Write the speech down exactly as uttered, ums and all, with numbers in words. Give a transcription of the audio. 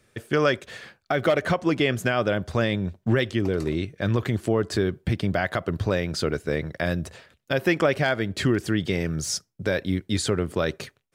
I feel like I've got a couple of games now that I'm playing regularly and looking forward to picking back up and playing, sort of thing. And I think like having two or three games that you you sort of like